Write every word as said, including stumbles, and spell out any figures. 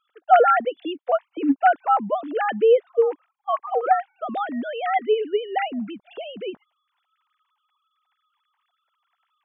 Tolaदेखि पश्चिमतर्फ बङ्गलादेशको अखौरासम्म नयाँ रेलवे लाइन बिछ्याइँदैछ।